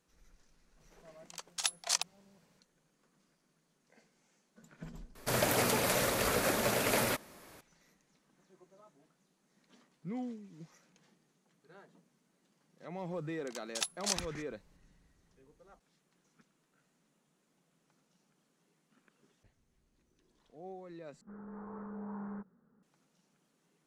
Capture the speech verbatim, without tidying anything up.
No... Grande? É uma rodeira, galera. É uma rodeira. Pegou pela... Olha...